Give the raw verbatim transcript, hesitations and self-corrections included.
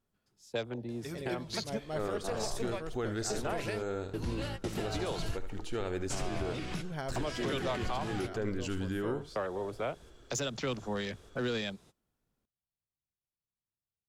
soixante-dix camps. My, my first parce que vous pouvez lever cette image de la culture avait décidé de continuer le thème des jeux vidéo. Sorry, what was that? I said I'm thrilled for you. I really am.